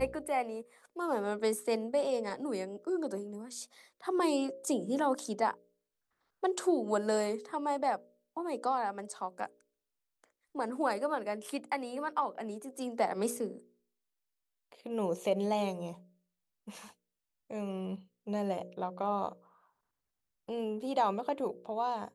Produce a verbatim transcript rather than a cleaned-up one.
กุญแจนี้มันเหมือนมันเป็นเซนส์ไปเองอะหนูยังอึ้งกับตัวเองเลยว่าชิทำไมสิ่งที่เราคิดอะมันถูกหมดเลยทำไมแบบโอ้ my god อะมันช็อกอะเหมือนหวยก็เหมือนกันคิดอันนี้มันออกอันนี้จริงๆแต่ไม่ซื้อคือหนูเซนส์แรงไงอืมนั่นแหละแล้วก็อืมพี่เดาไม่ค่อยถูกเพราะว่า